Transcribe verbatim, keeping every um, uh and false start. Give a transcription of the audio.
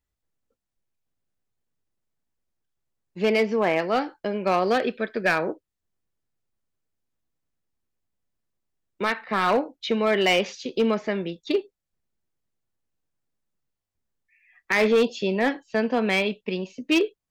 Venezuela, Angola e Portugal. Macau, Timor-Leste e Moçambique. Argentina, São Tomé e Príncipe